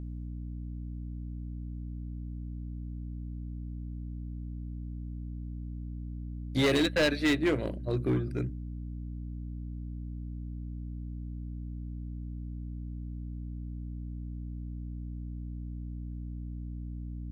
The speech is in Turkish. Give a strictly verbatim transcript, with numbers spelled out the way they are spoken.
Yereli tercih ediyor mu halk o yüzden?